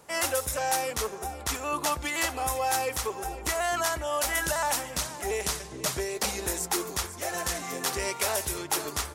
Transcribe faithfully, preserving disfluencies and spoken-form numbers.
End of time, oh, you go be my wife, oh. Girl, I know the lie, yeah. Baby, let's go. Check out Jojo.